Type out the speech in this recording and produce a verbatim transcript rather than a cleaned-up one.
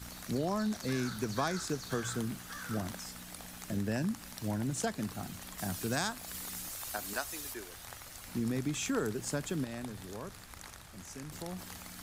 Warn a divisive person once, and then warn him a second time. After that, have nothing to do with it. You may be sure that such a man is warped and sinful